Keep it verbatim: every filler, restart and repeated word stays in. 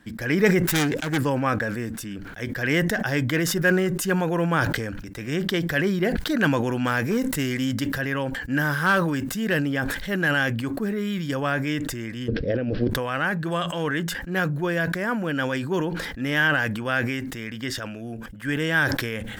ikarire gĩtĩ agĩthoma ngathĩti aikarĩte ahĩngĩrĩcithanĩtie magũrũ make. Gĩtĩ gĩkĩ aikarĩire kĩna magũrũ ma gĩtĩri njikarĩro na hagwĩtirania hena rangi ũkuhĩrĩirie wa gĩtĩri. Ena mũbuto wa rangi wa orange na nguo yake ya mwena wa igũrũ nĩ ya rangi wa gĩtĩri gĩcamu. Njuĩrĩ yake